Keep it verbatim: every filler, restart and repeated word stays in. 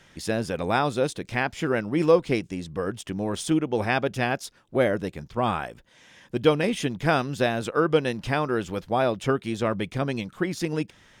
He says it allows us to capture and relocate these birds to more suitable habitats where they can thrive. The donation comes as urban encounters with wild turkeys are becoming increasingly